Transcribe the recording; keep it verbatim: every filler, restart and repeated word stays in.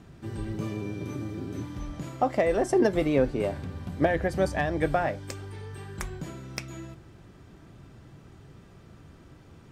Okay, let's end the video here. Merry Christmas and goodbye.